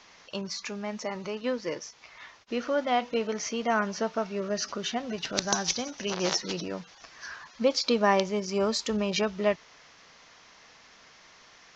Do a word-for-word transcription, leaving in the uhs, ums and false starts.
instruments and their uses. Before that, we will see the answer for viewers' question which was asked in previous video. Which device is used to measure blood